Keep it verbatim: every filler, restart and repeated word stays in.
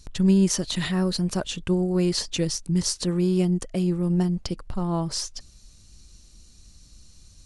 To me, such a house and such a doorway suggest mystery and a romantic past.